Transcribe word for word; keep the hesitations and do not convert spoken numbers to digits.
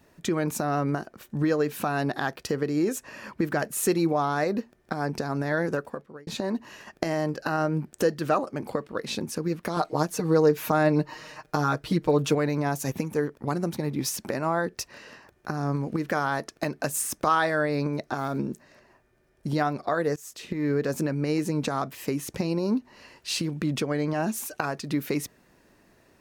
doing some really fun activities. We've got Citywide uh, down there, their corporation, and um, the Development Corporation. So we've got lots of really fun uh, people joining us. I think they're one of them's going to do spin art. Um, we've got an aspiring um, young artist who does an amazing job face painting. She'll be joining us uh, to do face